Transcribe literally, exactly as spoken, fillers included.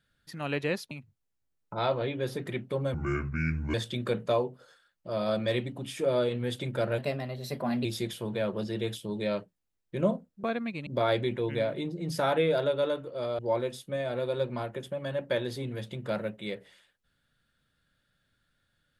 Knowledge है इसमें। हाँ भाई, वैसे क्रिप्टो में मैं भी इन्वेस्टिंग करता हूँ। अ, मेरे भी कुछ इन्वेस्टिंग कर रखा है मैंने, जैसे कॉइन डी सिक्स हो गया, वजीरेक्स हो गया, यू नो बारे में कि नहीं। बायबिट हो गया। हम्म। इन इन सारे अलग अलग वॉलेट्स में, अलग अलग मार्केट्स में मैंने पहले से इन्वेस्टिंग कर रखी है।